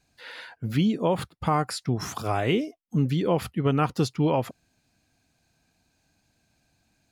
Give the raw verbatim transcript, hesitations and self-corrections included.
Wie oft parkst du frei und wie oft übernachtest du auf